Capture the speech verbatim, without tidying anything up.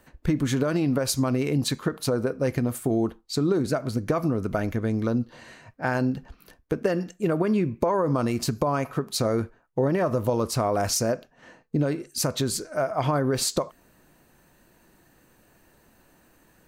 people should only invest money into crypto that they can afford to lose. That was the governor of the Bank of England. And but then, you know, when you borrow money to buy crypto or any other volatile asset, you know, such as a high risk stock,